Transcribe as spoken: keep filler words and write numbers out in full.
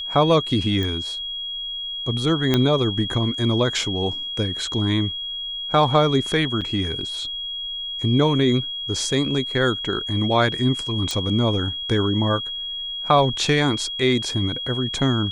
How lucky he is. Observing another become intellectual, they exclaim, how highly favored he is. In noting the saintly character and wide influence of another, they remark, how chance aids him at every turn.